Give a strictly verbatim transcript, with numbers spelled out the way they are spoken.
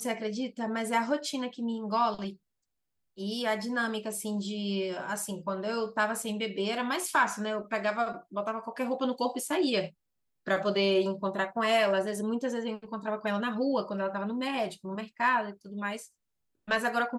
você acredita, mas é a rotina que me engole e a dinâmica, assim, de... Assim, quando eu tava sem bebê, era mais fácil, né? Eu pegava, botava qualquer roupa no corpo e saía para poder encontrar com ela. Às vezes, muitas vezes eu encontrava com ela na rua, quando ela tava no médico, no mercado e tudo mais. Mas agora com